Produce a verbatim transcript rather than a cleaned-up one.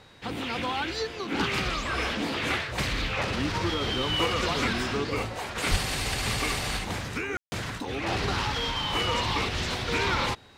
数などありえんのだ。いくら頑張っても無駄だ。飛んだ。